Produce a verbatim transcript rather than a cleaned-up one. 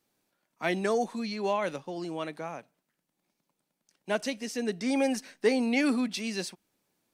I know who you are, the Holy One of God. Now take this in, the demons, they knew who Jesus was.